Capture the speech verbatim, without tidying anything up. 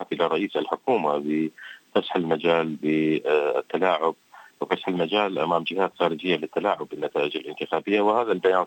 إلى رئيس الحكومة بفتح المجال بالتلاعب وفتح المجال أمام جهات خارجية للتلاعب بالنتائج الانتخابية. وهذا البيان